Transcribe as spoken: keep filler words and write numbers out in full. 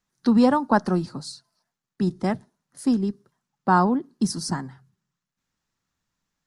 Tuvieron cuatro hijos: Peter, Philip, Paul y Susanna.